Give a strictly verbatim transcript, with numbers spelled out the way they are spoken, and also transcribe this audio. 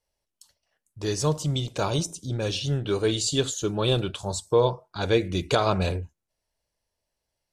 Des antimilitaristes imaginent de réussir ce moyen de transport avec des caramels.